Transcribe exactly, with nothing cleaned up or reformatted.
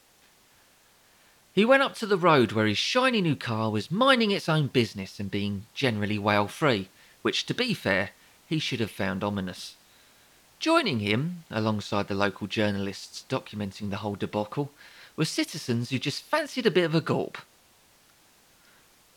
He went up to the road where his shiny new car was minding its own business and being generally whale-free, which, to be fair, he should have found ominous. Joining him, alongside the local journalists documenting the whole debacle, were citizens who just fancied a bit of a gulp.